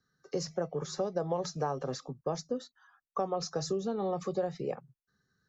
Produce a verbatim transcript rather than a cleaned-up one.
És precursor de molts d'altres compostos com els que s'usen en la fotografia.